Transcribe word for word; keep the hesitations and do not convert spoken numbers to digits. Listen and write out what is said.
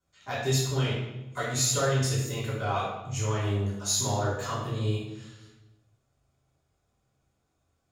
At this point, are you starting to think about joining a smaller company?